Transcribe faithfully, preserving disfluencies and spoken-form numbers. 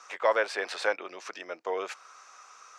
Det kan godt være, at det ser interessant ud nu, fordi man både